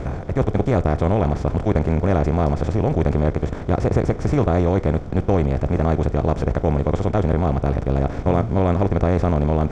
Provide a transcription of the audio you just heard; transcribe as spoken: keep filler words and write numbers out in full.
että jotkut niin kieltää, että se on olemassa, mutta kuitenkin niin elää siinä maailmassa, se sillä on kuitenkin merkitys. Ja se, se, se, se silta ei ole oikein nyt, nyt toimii, että miten aikuiset ja lapset ehkä kommunikoivat, koska se on täysin eri maailma tällä hetkellä. Ja me ollaan, me ollaan haluttiin tai ei sanoa, niin me ollaan